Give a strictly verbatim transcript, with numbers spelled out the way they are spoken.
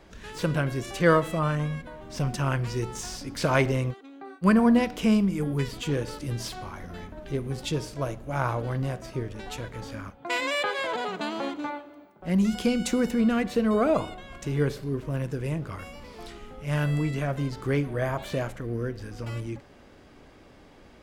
Sometimes it's terrifying, sometimes it's exciting. When Ornette came, it was just inspiring. It was just like, wow, Ornette's here to check us out. And he came two or three nights in a row to hear us. We were playing at the Vanguard. And we'd have these great raps afterwards, as only you